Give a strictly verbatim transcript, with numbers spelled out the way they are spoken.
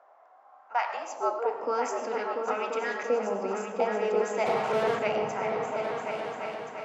But these were prequels to the original three movies, as they were set further back in time.